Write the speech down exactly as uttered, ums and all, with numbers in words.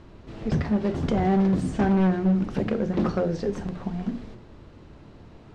There's kind of a den sunroom. Looks like it was enclosed at some point.